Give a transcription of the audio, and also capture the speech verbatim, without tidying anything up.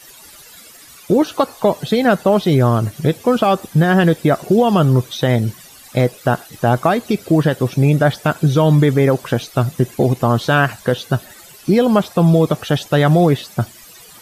Uskotko sinä tosiaan, nyt kun sä oot nähnyt ja huomannut sen, että tämä kaikki kusetus niin tästä zombiviruksesta, nyt puhutaan sähköstä, ilmastonmuutoksesta ja muista,